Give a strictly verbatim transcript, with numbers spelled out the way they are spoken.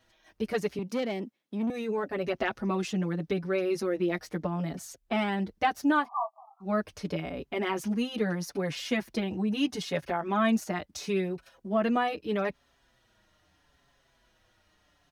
Because if you didn't, you knew you weren't going to get that promotion or the big raise or the extra bonus. And that's not how it works today. And as leaders, we're shifting, we need to shift our mindset to what am I, you know,